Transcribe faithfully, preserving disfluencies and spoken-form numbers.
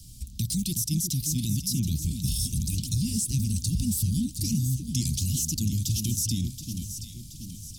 Da kommt jetzt dienstags wieder Metzenwürfel. Ach, und dank ihr ist er wieder top in Form? Genau, die entlastet und unterstützt ihn.